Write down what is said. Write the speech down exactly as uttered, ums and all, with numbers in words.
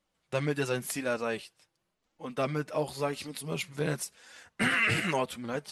damit er sein Ziel erreicht. Und damit auch, sage ich mir zum Beispiel, wenn jetzt, oh, tut mir leid,